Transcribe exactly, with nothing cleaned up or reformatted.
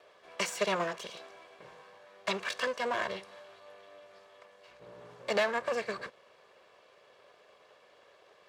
essere amati, è importante amare. Ed è una cosa che ho